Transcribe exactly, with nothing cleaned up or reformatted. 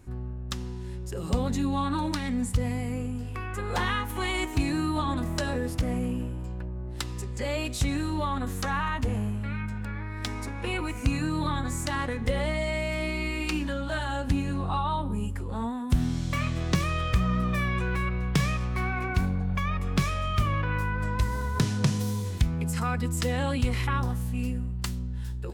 to hold you on a Wednesday, to laugh with you on a Thursday, to date you on a Friday, to be with you on a Saturday, to love you all week long. It's hard to tell you how I feel, the